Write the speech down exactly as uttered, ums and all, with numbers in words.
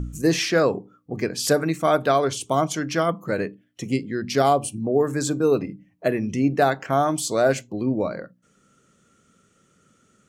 This show will get a seventy-five dollars sponsored job credit to get your jobs more visibility at Indeed.com slash Blue Wire.